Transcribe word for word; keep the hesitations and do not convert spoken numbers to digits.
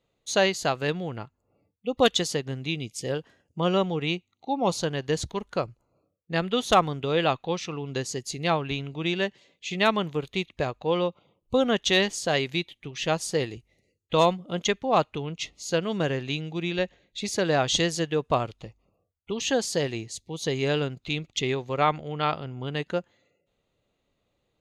Să-i să avem una. După ce se gândi nițel, mă lămuri cum o să ne descurcăm. Ne-am dus amândoi la coșul unde se țineau lingurile și ne-am învârtit pe acolo până ce s-a ivit tușa selii. Tom începu atunci să numere lingurile și să le așeze deoparte. Tușă, Sally, spuse el în timp ce eu văram una în mânecă,